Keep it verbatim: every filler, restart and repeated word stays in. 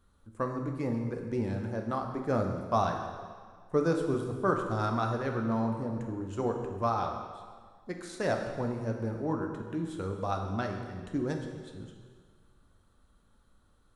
from the beginning that Ben had not begun the fight, for this was the first time I had ever known him to resort to violence, except when he had been ordered to do so by the mate in two instances.